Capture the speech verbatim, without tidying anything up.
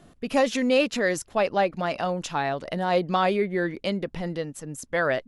Because your nature is quite like my own child, and I admire your independence and spirit.